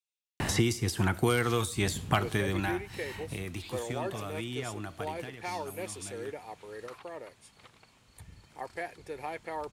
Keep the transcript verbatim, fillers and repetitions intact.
Sí, si es un acuerdo, si es parte de una eh, discusión todavía, una paritaria.